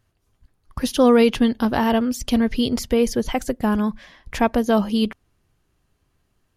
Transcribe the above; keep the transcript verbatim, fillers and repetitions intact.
Crystal arrangement of atoms can repeat in space with hexagonal trapezohedral.